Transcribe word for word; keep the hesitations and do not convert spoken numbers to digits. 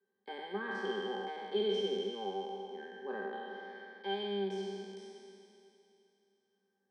uh, marketing or editing or you know, whatever. And